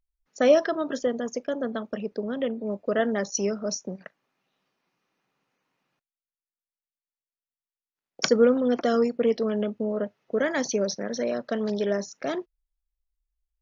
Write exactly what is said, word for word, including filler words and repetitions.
Saya akan mempresentasikan tentang perhitungan dan pengukuran rasio Hostner. Sebelum mengetahui perhitungan dan pengukuran rasio Hostner, saya akan menjelaskan